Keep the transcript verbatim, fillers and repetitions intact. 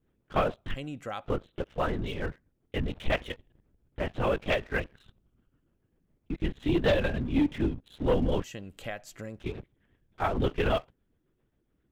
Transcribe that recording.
cause tiny droplets to fly in the air and then catch it. That's how a cat drinks. You can see that on YouTube, slow motion cats drinking. Uh, look it up.